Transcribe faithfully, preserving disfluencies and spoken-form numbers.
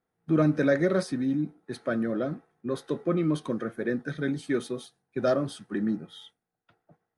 Durante la Guerra Civil Española, los topónimos con referentes religiosos quedaron suprimidos.